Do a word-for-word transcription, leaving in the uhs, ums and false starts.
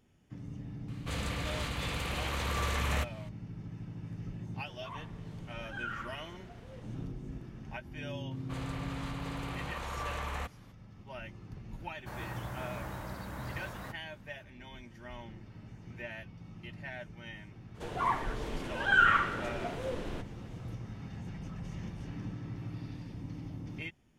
Um, I love it. Uh, the drone, I feel it excels like quite a bit. Uh, it doesn't have that annoying drone that it had when we first installed it. Uh,